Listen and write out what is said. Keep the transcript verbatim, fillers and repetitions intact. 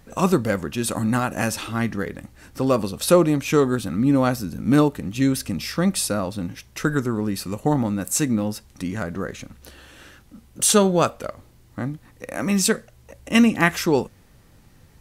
Other beverages are not as hydrating. The levels of sodium, sugars, and amino acids in milk and juice can shrink cells and trigger the release of the hormone that signals dehydration. So what, though? Right? I mean, is there any actual